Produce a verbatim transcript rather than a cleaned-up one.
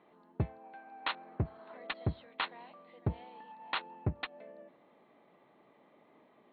Purchase your track today.